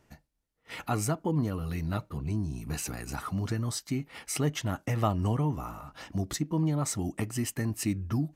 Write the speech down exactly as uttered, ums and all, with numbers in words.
A zapomněl-li na to nyní ve své zachmuřenosti, slečna Eva Norová mu připomněla svou existenci důkladně